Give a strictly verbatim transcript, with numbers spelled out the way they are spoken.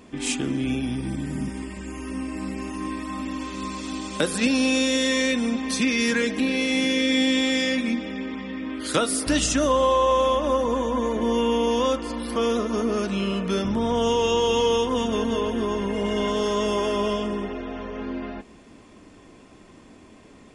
از این تیرگی خسته شد قلب ما،